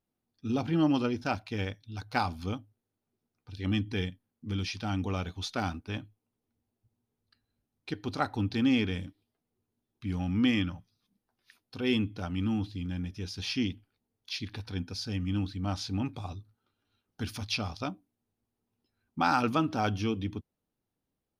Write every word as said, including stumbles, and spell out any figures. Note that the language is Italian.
La prima modalità, che è la C A V, praticamente velocità angolare costante, che potrà contenere più o meno trenta minuti in N T S C, circa trentasei minuti massimo in P A L per facciata, ma ha il vantaggio di poter